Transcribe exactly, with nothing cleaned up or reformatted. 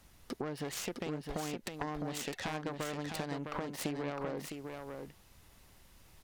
was a shipping was a point shipping on point the Chicago, on the Burlington, Chicago, and Quincy Railroad. Quincy Railroad.